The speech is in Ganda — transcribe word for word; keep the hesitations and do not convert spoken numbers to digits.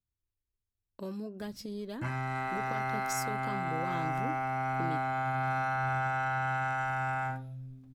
Omugga Kiyira gukwata ekisooka mu buwanvu